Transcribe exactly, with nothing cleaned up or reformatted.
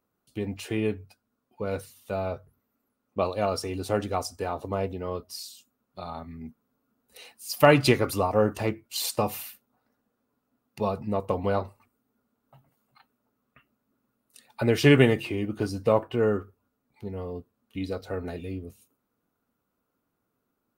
been treated with, uh, well, L S D, lysergic acid diethylamide. You know, it's um, it's very Jacob's Ladder type stuff, but not done well. And there should have been a queue because the doctor, you know, use that term lightly with